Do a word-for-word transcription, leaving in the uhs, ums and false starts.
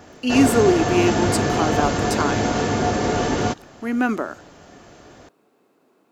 easily be able to carve out the time. Remember,